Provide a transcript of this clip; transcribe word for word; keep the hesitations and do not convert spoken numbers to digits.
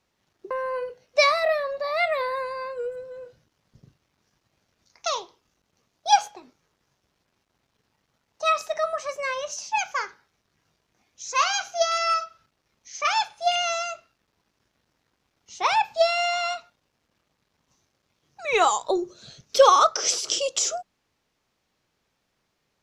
Okej, okay. Jestem. Teraz tylko muszę znaleźć szefa. Szefie! Szefie! Szefie! Miau, tak, Skitchu?